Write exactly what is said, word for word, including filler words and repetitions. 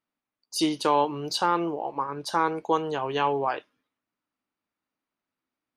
自助午餐和晚餐均有優惠